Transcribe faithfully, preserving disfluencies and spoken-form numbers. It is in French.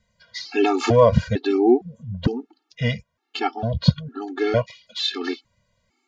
La voie fait de haut, dont et quarante longueurs sur le